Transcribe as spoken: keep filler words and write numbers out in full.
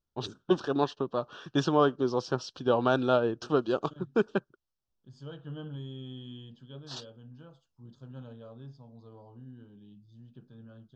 Vraiment, je peux pas. Laissez-moi avec mes anciens Spider-Man là et tout va bien. Ouais. Et c'est vrai que même les. Tu regardais les Avengers, tu pouvais très bien les regarder sans avoir vu euh, les dix-huit Captain America